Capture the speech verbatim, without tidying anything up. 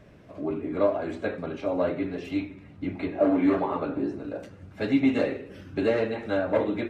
والاجراء هيستكمل ان شاء الله، هيجي لنا شيك يمكن اول يوم عمل باذن الله. فدي بدايه بدايه ان احنا برضو جبنا